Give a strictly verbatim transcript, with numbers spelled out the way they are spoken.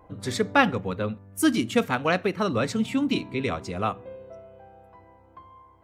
只是半个波登，自己却反过来被他的孪生兄弟给了结了。